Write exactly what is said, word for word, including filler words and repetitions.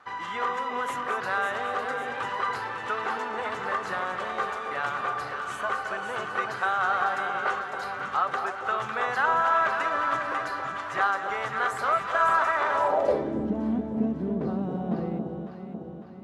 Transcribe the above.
यूं मुस्कुराए तुमने न जाने क्या सपने दिखाए, अब तो मेरा दिल जागे न सोता है।